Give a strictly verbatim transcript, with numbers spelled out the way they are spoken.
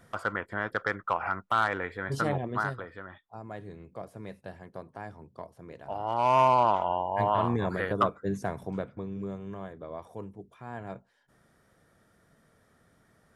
เกาะเสม็ดใช่ไหมจะเป็นเกาะทางใต้เลยใช่ไหมไม่ใช่สงบครับไม่ใช่มากเลยใช่ไหมอ่าหมายถึงเกาะเสม็ดแต่ทางตอนใต้ของเกาะเสม็ดอะอ๋อครับอ๋อทางตอนเหนืโอเคอมันจะแบต้องบเป็นสังคมแบบเมืองเมืองหน่อยแบบว่าคนพลุกพล่านครับ